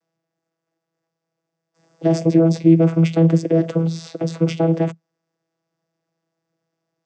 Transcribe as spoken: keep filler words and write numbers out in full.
Lassen Sie uns lieber vom Stand des Irrtums als vom Stand der